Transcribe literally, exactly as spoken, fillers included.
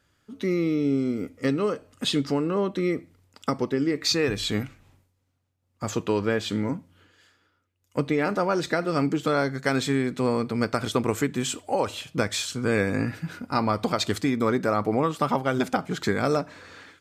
ότι ενώ συμφωνώ ότι αποτελεί εξαίρεση αυτό το δέσιμο, ότι αν τα βάλεις κάτω θα μου πεις τώρα κάνεις το, το μετάχρηστον προφήτης. Όχι, εντάξει, δε, άμα το είχα σκεφτεί νωρίτερα από μόνος θα είχα βγάλει λεφτά, ποιος ξέρει. Αλλά